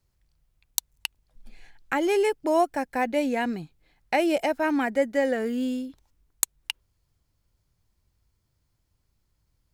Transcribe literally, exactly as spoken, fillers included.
Alilikpowo kaka ɖe yame eye eƒe amadede le ʋi.